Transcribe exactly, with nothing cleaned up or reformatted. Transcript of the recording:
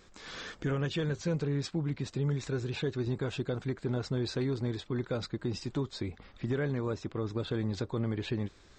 Первоначально центры республики стремились разрешать возникавшие конфликты на основе союзной и республиканской конституции. Федеральные власти провозглашали незаконными решения